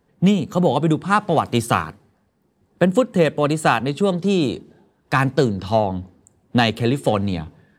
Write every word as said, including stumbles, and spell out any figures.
นี่เขาบอกว่าไปดูภาพประวัติศาสตร์เป็นฟุตเทจประวัติศาสตร์ในช่วงที่การตื่นทองในแคลิฟอร์เนีย